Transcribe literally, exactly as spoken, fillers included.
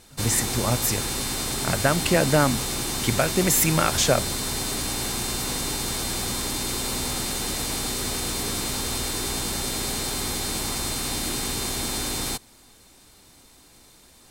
בסיטואציה. האדם כאדם, קיבלתם משימה עכשיו.